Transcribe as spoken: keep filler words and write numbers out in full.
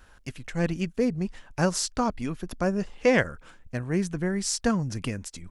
If you try to evade me, I'll stop you if it's by the hair, and raise the very stones against you.